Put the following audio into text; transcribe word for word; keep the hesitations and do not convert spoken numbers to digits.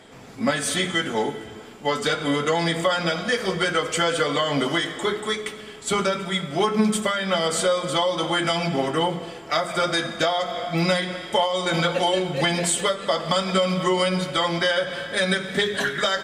My secret hope was that we would only find a little bit of treasure along the way, quick, quick, so that we wouldn't find ourselves all the way down Bodo after the dark nightfall in the old wind-swept abandoned ruins down there in the pitch black